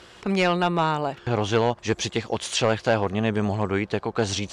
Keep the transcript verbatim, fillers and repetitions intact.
měl na mále. Hrozilo, že při těch odstřelech té horniny by mohlo dojít jako ke zřícení